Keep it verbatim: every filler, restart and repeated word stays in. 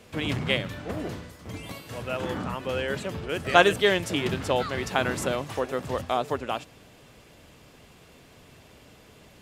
to an even game. Ooh. Love that little combo there. Some good damage. That is guaranteed until maybe ten or so. Fourth or four, uh, fourth or dash.